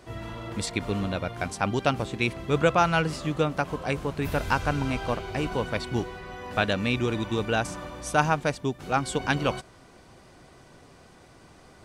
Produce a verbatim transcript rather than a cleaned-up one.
Meskipun mendapatkan sambutan positif, beberapa analisis juga takut I P O Twitter akan mengekor I P O Facebook. Pada Mei dua ribu dua belas, saham Facebook langsung anjlok